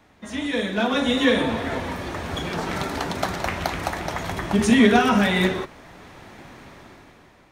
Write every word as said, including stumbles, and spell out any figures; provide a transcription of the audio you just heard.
子瑜兩位演員，葉子瑜啦係。